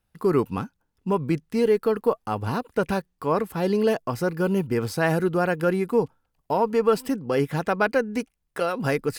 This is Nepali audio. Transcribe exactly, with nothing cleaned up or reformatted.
को रूपमा, म वित्तीय रेकर्डको अभाव तथा कर फाइलिङलाई असर गर्ने व्यवसायहरूद्वारा गरिएको अव्यवस्थित बहीखाताबाट दिक्क भएको छु।